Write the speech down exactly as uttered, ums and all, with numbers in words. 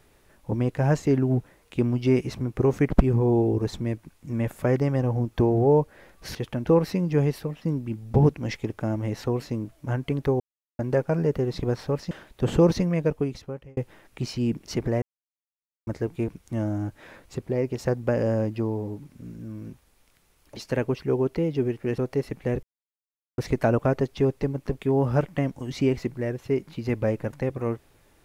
और मैं कहाँ से लूँ कि मुझे इसमें प्रॉफिट भी हो और इसमें मैं फ़ायदे में रहूँ। तो वो सिस्टम सोर्सिंग जो है, सोर्सिंग भी बहुत मुश्किल काम है। सोर्सिंग हंटिंग तो बंदा कर लेते हैं, उसके बाद सोर्सिंग, तो सोर्सिंग में अगर कोई एक्सपर्ट है किसी सप्लायर, मतलब कि सप्लायर के साथ जो इस तरह कुछ लोग होते हैं जो विरचुअल होते हैं सप्लायर, उसके ताल्लुकात अच्छे होते हैं, मतलब कि वो हर टाइम उसी एक सप्लायर से चीज़ें बाय करते हैं,